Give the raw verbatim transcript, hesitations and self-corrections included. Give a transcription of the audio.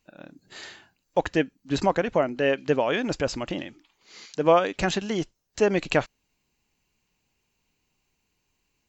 Och det, du smakade på den, det, det var ju en espresso martini. Det var kanske lite mycket kaffe.